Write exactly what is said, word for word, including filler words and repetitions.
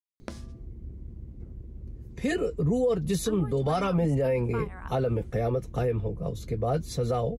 फिर रूह और जिस्म दोबारा मिल जाएंगे, आलम क़यामत कायम होगा, उसके बाद सजा हो